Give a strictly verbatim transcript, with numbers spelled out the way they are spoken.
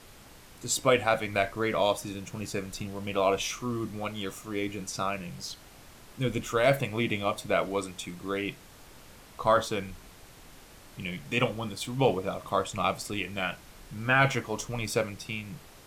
despite having that great offseason in twenty seventeen where we made a lot of shrewd one-year free agent signings, you know, the drafting leading up to that wasn't too great. Carson, you know, they don't win the Super Bowl without Carson, obviously, in that magical twenty seventeen